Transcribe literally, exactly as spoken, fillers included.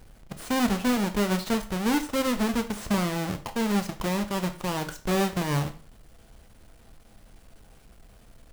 It seemed to him that there was just the least little hint of a smile in the corners of Grandfather Frog's brave mouth.